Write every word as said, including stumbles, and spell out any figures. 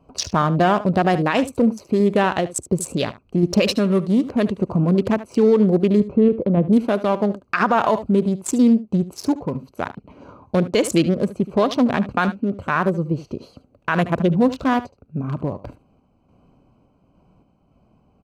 Spannender und dabei leistungsfähiger als bisher. Die Technologie könnte für Kommunikation, Mobilität, Energieversorgung, aber auch Medizin die Zukunft sein. Und deswegen ist die Forschung an Quanten gerade so wichtig. Anne-Kathrin Hochstraat, Marburg.